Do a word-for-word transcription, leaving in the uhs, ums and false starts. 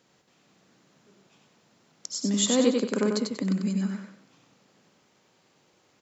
смешарики против пингвинов